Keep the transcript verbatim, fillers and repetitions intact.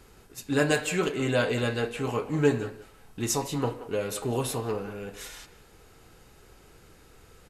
la nature et la, et la nature humaine, les sentiments, la, ce qu'on ressent. Euh,